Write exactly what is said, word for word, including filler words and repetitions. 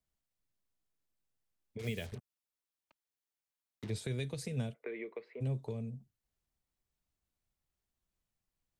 Mira, yo soy de cocinar, pero yo cocino con